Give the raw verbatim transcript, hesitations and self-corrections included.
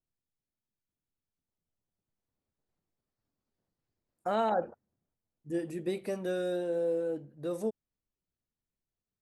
Ah, de- du bacon de, de veau.